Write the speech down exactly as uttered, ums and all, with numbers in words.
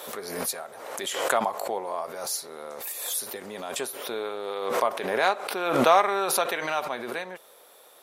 prezidențiale. Deci cam acolo avea să, să termină acest parteneriat, dar s-a terminat mai devreme.